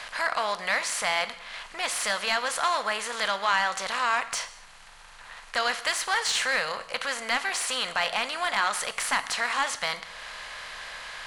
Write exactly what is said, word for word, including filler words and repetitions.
Her old nurse said Miss Sylvia was always a little wild at heart. Though if this was true, it was never seen by anyone else except her husband.